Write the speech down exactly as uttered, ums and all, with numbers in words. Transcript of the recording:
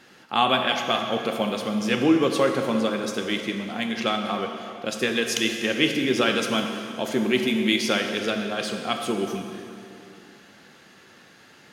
Aber er sprach auch davon, dass man sehr wohl überzeugt davon sei, dass der Weg, den man eingeschlagen habe, dass der letztlich der richtige sei, dass man auf dem richtigen Weg sei, seine Leistung abzurufen.